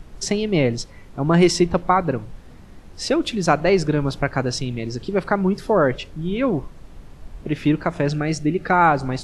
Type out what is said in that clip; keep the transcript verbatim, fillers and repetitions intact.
cem mililitros. É uma receita padrão. Se eu utilizar dez gramas para cada cem mililitros aqui, vai ficar muito forte. E eu prefiro cafés mais delicados, mais